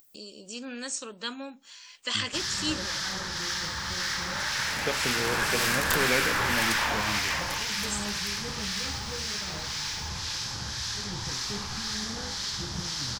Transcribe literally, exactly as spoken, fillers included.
يدينوا الناس قدامهم في حاجات فيهم. الشخص اللي هو بيتكلم نفسه والعيد أكيد موجود في عنده.